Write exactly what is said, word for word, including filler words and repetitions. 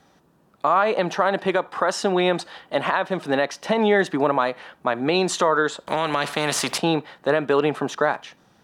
I am trying to pick up Preston Williams and have him for the next ten years be one of my, my main starters on my fantasy team that I'm building from scratch.